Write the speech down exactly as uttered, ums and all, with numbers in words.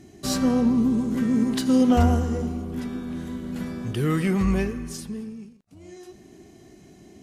Some tonight, do you miss me?